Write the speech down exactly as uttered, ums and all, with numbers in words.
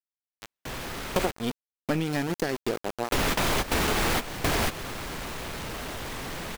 เพราะแบบนี้มันมีงานวิจัยเกี่ยวกับว่า